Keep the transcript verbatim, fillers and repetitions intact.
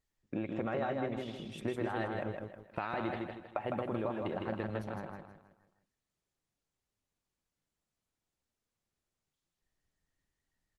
الاجتماعيه عندي مش مش ليفل عالي قوي، فعادي بحب اكون لوحدي لحد ما اسمع.